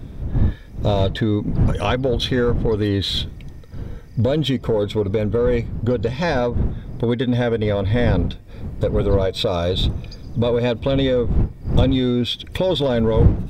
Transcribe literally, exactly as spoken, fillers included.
Uh, two eye bolts here for these bungee cords would have been very good to have, but we didn't have any on hand that were the right size. But we had plenty of unused clothesline rope